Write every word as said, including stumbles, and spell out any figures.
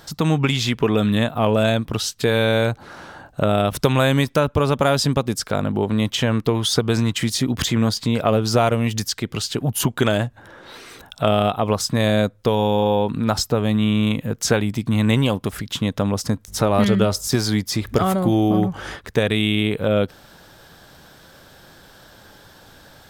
se tomu blíží podle mě, ale prostě v tomhle je mi ta proza právě sympatická, nebo v něčem tou sebezničující upřímností, ale zároveň vždycky prostě ucukne a vlastně to nastavení celé té knihy není autofikčně, tam vlastně celá hmm. řada scizujících prvků, ano, ano. který